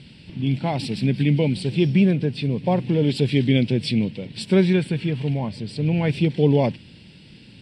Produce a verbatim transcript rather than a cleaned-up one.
din casă, să ne plimbăm, să fie bine întreținut, parcurile să fie bine întreținute, străzile să fie frumoase, să nu mai fie poluate.